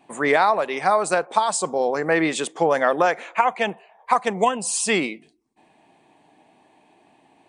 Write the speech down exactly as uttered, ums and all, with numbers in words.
reality. How is that possible? Maybe he's just pulling our leg. How can, how can one seed